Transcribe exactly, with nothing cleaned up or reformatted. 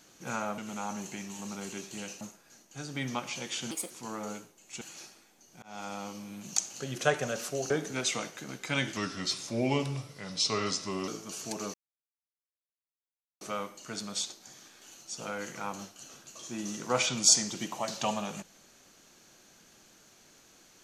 Um, German army being eliminated here. There hasn't been much action except for a... Um, but you've taken that fort. That's right. Königsberg has fallen, and so has the the fort of uh, Przemyśl. So um, the Russians seem to be quite dominant.